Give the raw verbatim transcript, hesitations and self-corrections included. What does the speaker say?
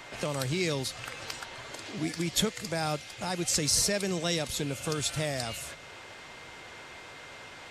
On our heels, we, we took about, I would say, seven layups in the first half.